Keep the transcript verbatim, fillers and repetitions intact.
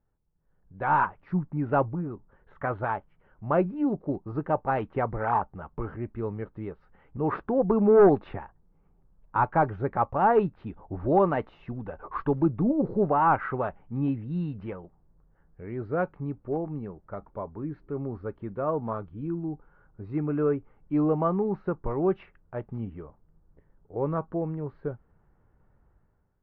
Да, чуть не забыл сказать. Могилку закопайте обратно, прохрипел мертвец. Но чтобы молча. А как закопаете, вон отсюда, чтобы духу вашего не видел. Резак не помнил, как по-быстрому закидал могилу землей и ломанулся прочь от нее. Он опомнился